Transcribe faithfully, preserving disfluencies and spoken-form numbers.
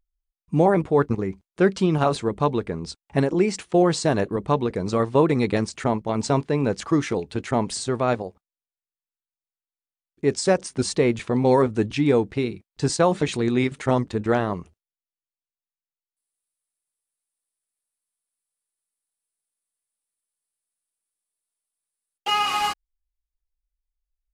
More importantly, thirteen House Republicans and at least four Senate Republicans are voting against Trump on something that's crucial to Trump's survival. It sets the stage for more of the G O P to selfishly leave Trump to drown.